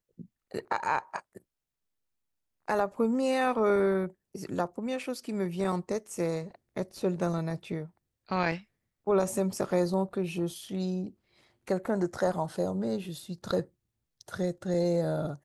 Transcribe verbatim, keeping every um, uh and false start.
À, à- à la première, euh, la première chose qui me vient en tête, c'est être seule dans la nature. Ouais. Pour la simple raison que je suis quelqu'un de très renfermé, je suis très, très, très, euh,